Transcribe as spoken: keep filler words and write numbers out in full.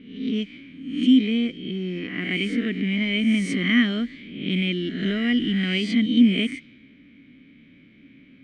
Y Chile eh, aparece por primera vez mencionado en el Global Innovation Index